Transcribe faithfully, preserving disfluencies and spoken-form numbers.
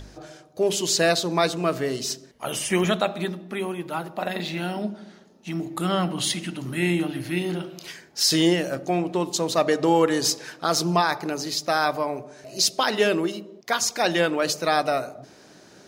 com sucesso mais uma vez. O senhor já está pedindo prioridade para a região de Mucambo, Sítio do Meio, Oliveira? Sim, como todos são sabedores, as máquinas estavam espalhando e cascalhando a estrada